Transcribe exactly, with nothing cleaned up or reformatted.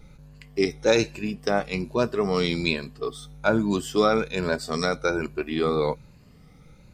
Está escrita en cuatro movimientos, algo usual en las sonatas del período.